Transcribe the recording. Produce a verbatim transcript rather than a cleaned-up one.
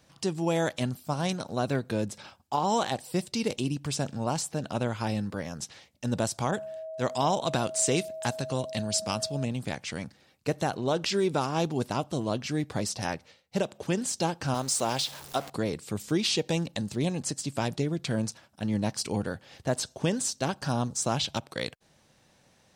activewear, and fine leather goods, all at fifty to eighty percent less than other high-end brands. And the best part? They're all about safe, ethical, and responsible manufacturing. Get that luxury vibe without the luxury price tag. Hit up quince.com slash upgrade for free shipping and three sixty-five day returns on your next order. That's quince.com slash upgrade.